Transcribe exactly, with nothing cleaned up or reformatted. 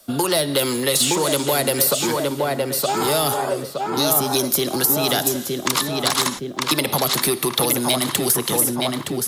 Bullet them, let's show them boy them something. Show them boy them something. Yeah. Easy Gintin, wanna see that? Give me the power to kill two thousand men in two seconds. Men in two seconds.